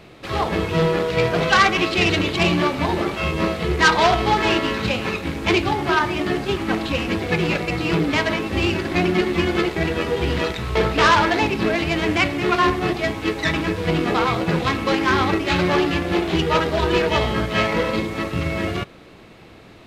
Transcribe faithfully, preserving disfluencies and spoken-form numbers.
Oh, the fly-ditty chain and your chain no more. Now all for ladies' chain, and it gold body and the teacup chain. It's a prettier picture you never did see, with a pretty cute heels and a pretty cute sleeve. Now the ladies whirling and the next thing will I will just keep turning and spinning about. The one going out, the other going in, keep on going here.